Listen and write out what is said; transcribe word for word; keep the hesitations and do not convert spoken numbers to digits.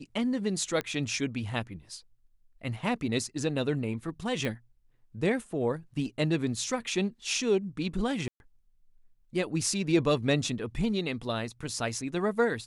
The end of instruction should be happiness, and happiness is another name for pleasure. Therefore, the end of instruction should be pleasure. Yet we see the above-mentioned opinion implies precisely the reverse.